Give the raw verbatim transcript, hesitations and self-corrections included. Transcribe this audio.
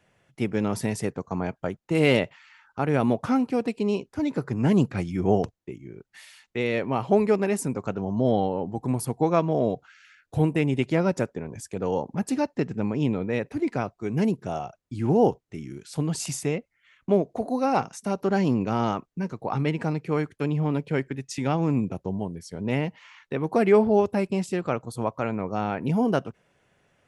っていうの先生とかもやっぱいて、あるいはもう環境的にとにかく何か言おうっていう。で、まあ本業のレッスンとかでももう僕もそこがもう根底に出来上がっちゃってるんですけど、間違っててでもいいので、とにかく何か言おうっていう、その姿勢。もうここがスタートラインがなんかこうアメリカの教育と日本の教育で違うんだと思うんですよね。で、僕は両方体験してるからこそ分かるのが、日本だと